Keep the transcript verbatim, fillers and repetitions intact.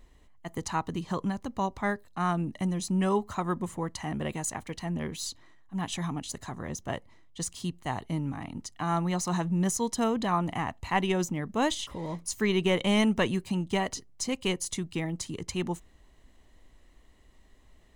at the top of the Hilton at the ballpark. Um, and there's no cover before ten, but I guess after ten, there's, I'm not sure how much the cover is, but just keep that in mind. Um, we also have Mistletoe down at Patios near Busch. Cool. It's free to get in, but you can get tickets to guarantee a table.